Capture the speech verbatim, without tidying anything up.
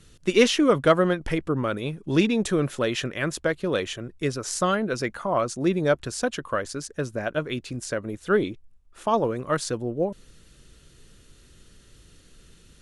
The issue of government paper money leading to inflation and speculation is assigned as a cause leading up to such a crisis as that of eighteen seventy-three, following our Civil War.